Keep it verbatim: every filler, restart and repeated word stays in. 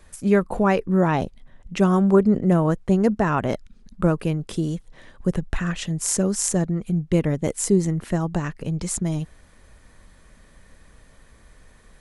You're quite right. John wouldn't know a thing about it, broke in Keith, with a passion so sudden and bitter that Susan fell back in dismay.